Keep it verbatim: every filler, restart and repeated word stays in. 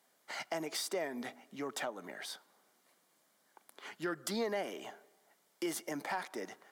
and extend your telomeres. Your D N A is impacted